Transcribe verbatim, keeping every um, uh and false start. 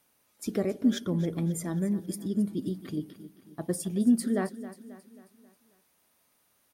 Zigarettenstummel einsammeln ist irgendwie eklig, aber sie liegen zu lange